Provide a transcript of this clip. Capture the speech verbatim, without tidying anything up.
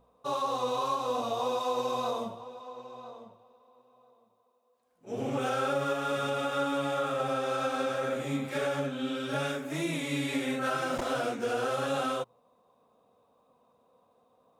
أولئك الذين هداهم